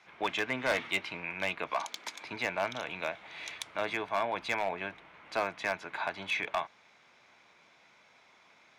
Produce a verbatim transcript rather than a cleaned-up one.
我觉得应该也挺那个吧，挺简单的应该。然后就反正我键盘我就照这样子卡进去啊。